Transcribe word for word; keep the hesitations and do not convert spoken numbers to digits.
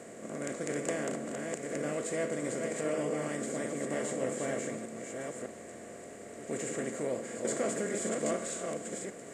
I'm going to click it again. And now what's happening is that the parallel lines flanking your bicycle are flashing, which is pretty cool. This costs thirty-six bucks.